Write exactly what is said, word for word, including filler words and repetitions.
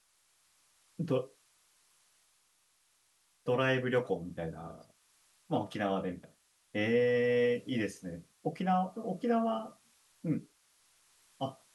ド、ドライブ旅行みたいな。まあ沖縄でみたいな。ええいいですね。沖縄、沖縄、うん。あ、